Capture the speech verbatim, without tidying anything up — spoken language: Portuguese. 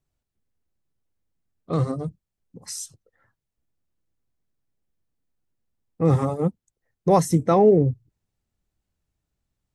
Aham. Nossa. Aham. Nossa, então.